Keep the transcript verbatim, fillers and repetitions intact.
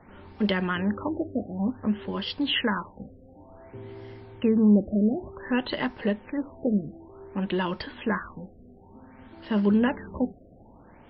und der Mann konnte vor Angst und Furcht nicht schlafen. Gegen Mitternacht hörte er plötzlich Stimmen und lautes Lachen. Verwundert